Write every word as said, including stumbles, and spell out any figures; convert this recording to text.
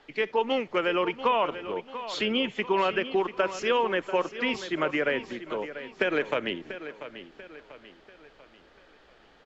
che comunque, ve lo ricordo, significa una decurtazione fortissima di reddito per le famiglie.